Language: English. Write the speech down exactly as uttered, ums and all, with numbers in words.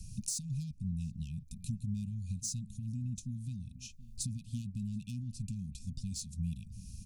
It so happened that night that Kokomedo had sent Carlini to a village, so that he had been unable to go to the place of meeting.